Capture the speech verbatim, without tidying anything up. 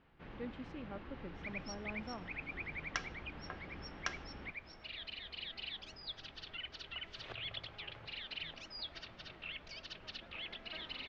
Don't you see how crooked some of my lines are?